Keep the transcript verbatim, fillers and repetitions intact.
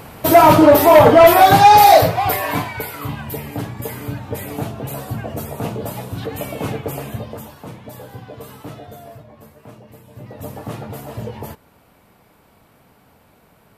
Down to the floor. Y'all ready?